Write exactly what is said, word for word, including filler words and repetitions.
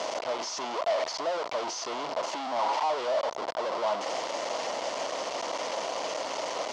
lowercase c x lowercase c, a female carrier of the colourblind